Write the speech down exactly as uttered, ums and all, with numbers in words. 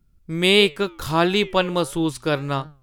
में इक खाल्लीपन मसूस करनां।